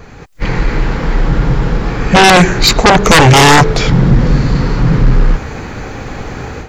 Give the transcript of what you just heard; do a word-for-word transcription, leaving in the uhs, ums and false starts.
Эй, сколько лет?